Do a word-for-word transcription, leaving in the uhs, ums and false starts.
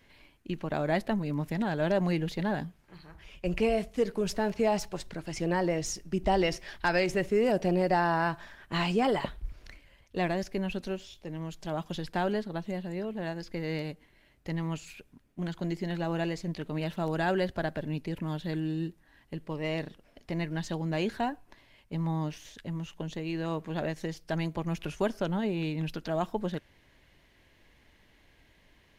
Y por ahora está muy emocionada, la verdad, muy ilusionada. Ajá. ¿En qué circunstancias pues, profesionales, vitales, habéis decidido tener a, a Ayala? La verdad es que nosotros tenemos trabajos estables, gracias a Dios. La verdad es que tenemos unas condiciones laborales, entre comillas, favorables para permitirnos el, el poder tener una segunda hija. Hemos, hemos conseguido, pues a veces también por nuestro esfuerzo, ¿no? Y nuestro trabajo, pues